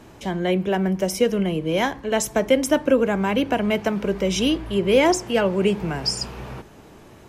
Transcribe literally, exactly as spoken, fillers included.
En la implementació d'una idea, les patents de programari permeten protegir idees i algoritmes.